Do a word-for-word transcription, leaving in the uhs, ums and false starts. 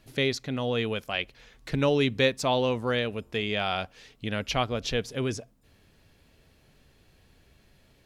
Face cannoli with like cannoli bits all over it with the, uh, you know, chocolate chips. It was